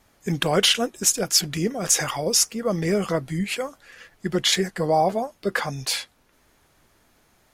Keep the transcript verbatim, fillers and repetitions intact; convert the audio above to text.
In Deutschland ist er zudem als Herausgeber mehrerer Bücher über Che Guevara bekannt.